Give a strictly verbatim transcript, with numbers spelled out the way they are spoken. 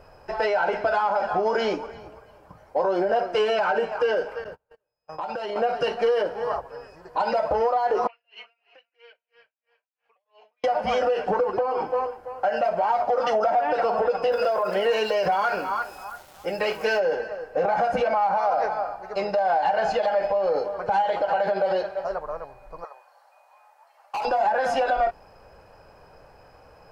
அழிப்பதாக கூறி ஒரு இனத்தையே அழித்து அந்த இனத்துக்கு அந்த போராடி தீர்வை கொடுப்போம் என்ற வாக்குறுதி உலகத்துக்கு கொடுத்திருந்த ஒரு நிலையிலே தான் இன்றைக்கு ரகசியமாக இந்த அரசியலமைப்பு தயாரிக்கப்படுகின்றது. அந்த அரசியலமைப்பு